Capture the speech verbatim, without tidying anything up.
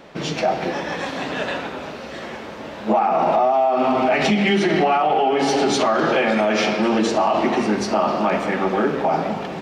Captain. Wow. Um, I keep using wow always to start, and I should really stop because it's not my favorite word, wow.